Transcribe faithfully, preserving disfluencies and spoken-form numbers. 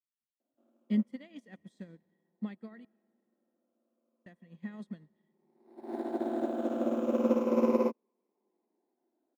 In today's episode, my guardian, Stephanie Hausman,